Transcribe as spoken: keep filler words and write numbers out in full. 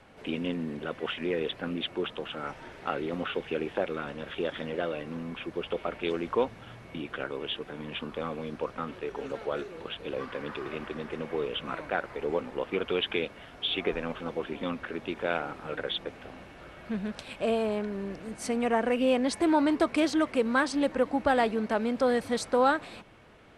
tienen la posibilidad y están dispuestos a, a digamos, socializar la energía generada en un supuesto parque eólico, y claro, eso también es un tema muy importante, con lo cual pues el ayuntamiento evidentemente no puede desmarcar, pero bueno, lo cierto es que sí que tenemos una posición crítica al respecto. Uh-huh. eh, señora Arregui, en este momento, ¿qué es lo que más le preocupa al ayuntamiento de Zestoa